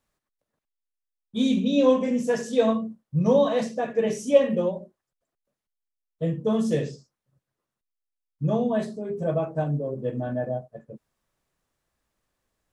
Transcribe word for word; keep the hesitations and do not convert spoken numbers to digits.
y mi organización no está creciendo, entonces no estoy trabajando de manera efectiva.